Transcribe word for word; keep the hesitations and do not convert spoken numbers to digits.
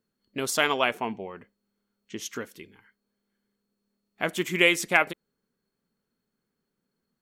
No sign of life on board. Just drifting there. After two days, the captain